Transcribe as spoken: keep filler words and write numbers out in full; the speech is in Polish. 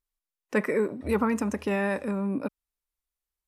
Tak, ja pamiętam takie um,